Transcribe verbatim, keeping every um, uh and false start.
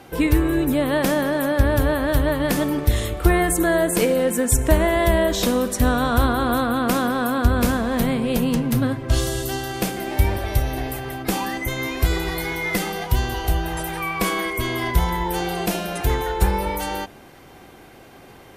Union. Christmas is a special time.